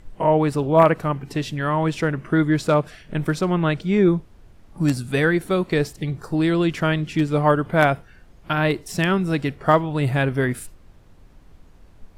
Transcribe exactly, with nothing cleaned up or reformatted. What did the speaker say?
always a lot of competition. You're always trying to prove yourself. And for someone like you, who is very focused and clearly trying to choose the harder path, I, it sounds like it probably had a very